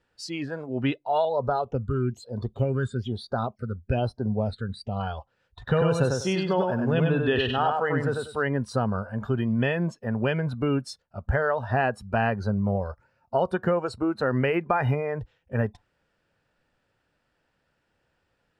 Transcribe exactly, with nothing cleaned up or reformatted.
season will be all about the boots, and Tecovas is your stop for the best in Western style. Tecovas has seasonal and limited edition offerings this spring and summer, including men's and women's boots, apparel, hats, bags, and more. All Tecovas boots are made by hand and a